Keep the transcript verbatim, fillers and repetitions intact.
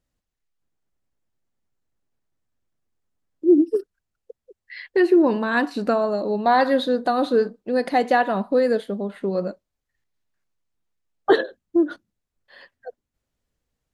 但是我妈知道了，我妈就是当时因为开家长会的时候说的。